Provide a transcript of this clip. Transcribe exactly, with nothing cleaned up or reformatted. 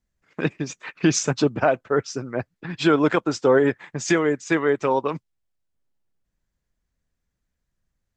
He's he's such a bad person, man. You should look up the story and see what he, see what he told him.